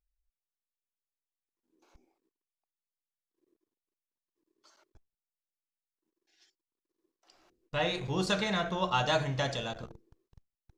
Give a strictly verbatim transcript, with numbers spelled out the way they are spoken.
भाई हो सके ना तो आधा घंटा चला करो।